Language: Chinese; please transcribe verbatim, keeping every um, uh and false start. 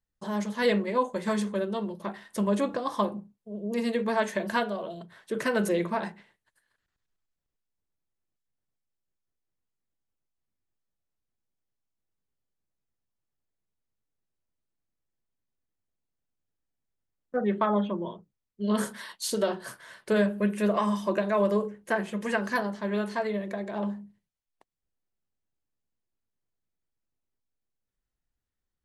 他说他也没有回消息回的那么快，怎么就刚好嗯那天就被他全看到了呢？就看的贼快。那你发了什么？嗯，是的，对，我就觉得啊、好尴尬，我都暂时不想看到他，觉得太令人尴尬了。